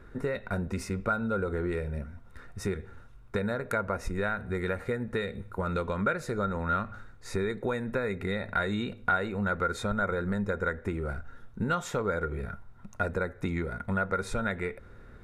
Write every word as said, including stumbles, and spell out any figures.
anticipando lo que viene. Es decir, tener capacidad de que la gente, cuando converse con uno, se dé cuenta de que ahí hay una persona realmente atractiva. No soberbia, atractiva. Una persona que